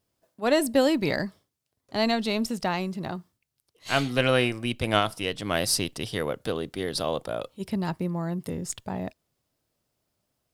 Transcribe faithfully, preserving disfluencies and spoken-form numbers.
What is Billy Beer? And I know James is dying to know. I'm literally leaping off the edge of my seat to hear what Billy Beer is all about. He could not be more enthused by it.